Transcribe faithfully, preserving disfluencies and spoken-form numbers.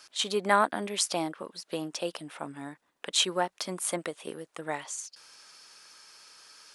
She did not understand what was being taken from her, but she wept in sympathy with the rest.